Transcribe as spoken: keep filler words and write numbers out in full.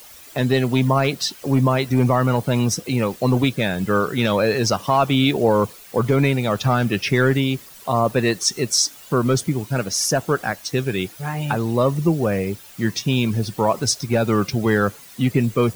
And then we might we might do environmental things, you know, on the weekend, or, you know, as a hobby, or or donating our time to charity. Uh, but it's it's for most people kind of a separate activity. Right. I love the way your team has brought this together to where you can both